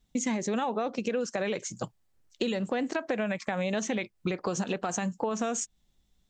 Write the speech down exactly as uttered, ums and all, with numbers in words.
Dice, es un abogado que quiere buscar el éxito y lo encuentra, pero en el camino se le, le, cosa, le pasan cosas